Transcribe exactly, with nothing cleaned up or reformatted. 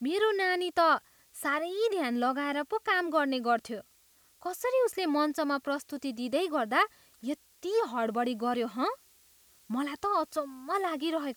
मेरो नानी त साह्रै ध्यान लगाएर पो काम गर्ने गर्थ्यो। कसरी उसले मञ्चमा प्रस्तुति दिँदैगर्दा यति हडबडी गऱ्यो हँ? मलाई त अचम्म लागिरहेको।